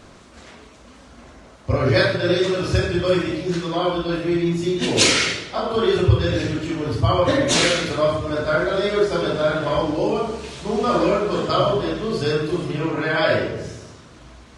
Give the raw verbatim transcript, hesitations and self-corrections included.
Projeto de lei número cento e dois, de quinze de nove de dois mil e vinte e cinco, autoriza o Poder Executivo Municipal a aplicar o novo comentário da Lei Orçamentária Anual LOA, num valor total de duzentos mil reais.